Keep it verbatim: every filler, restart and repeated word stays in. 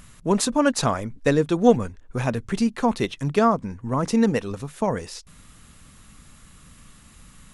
Once upon a time, there lived a woman who had a pretty cottage and garden right in the middle of a forest.